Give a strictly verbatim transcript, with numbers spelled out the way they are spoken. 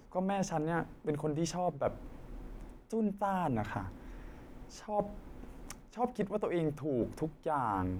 ก็แม่ฉันเนี่ยเป็นคนที่ชอบแบบจุ้นจ้านนะคะชอบชอบคิดว่าตัวเองถูกทุกอย่าง